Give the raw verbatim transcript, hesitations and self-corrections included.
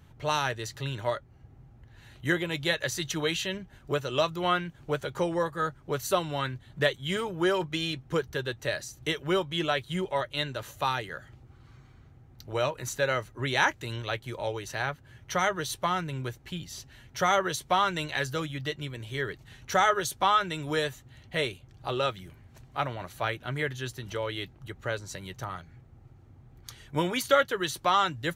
apply this clean heart. You're going to get a situation with a loved one, with a coworker, with someone that you will be put to the test. It will be like you are in the fire. Well, instead of reacting like you always have, try responding with peace. Try responding as though you didn't even hear it. Try responding with, hey, I love you. I don't want to fight. I'm here to just enjoy your, your presence and your time. When we start to respond differently,